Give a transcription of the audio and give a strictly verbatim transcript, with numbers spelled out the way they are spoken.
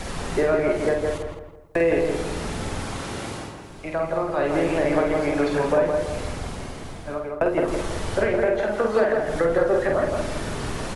Inaugural driving na iba yung Windows Mobile. Pero introduction to Introduction to